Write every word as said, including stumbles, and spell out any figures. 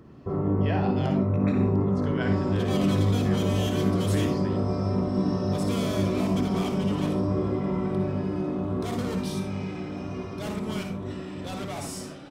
Yeah, um, let's go back to the base thing.